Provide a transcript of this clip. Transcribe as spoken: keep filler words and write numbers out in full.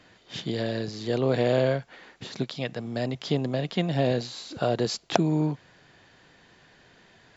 She has yellow hair. She's looking at the mannequin. The mannequin has uh, there's two